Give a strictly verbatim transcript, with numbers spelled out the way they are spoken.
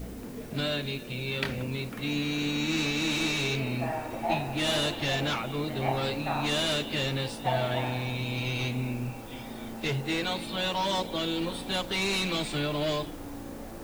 مالك يوم الدين إياك نعبد وإياك نستعين اهدنا الصراط المستقيم صراط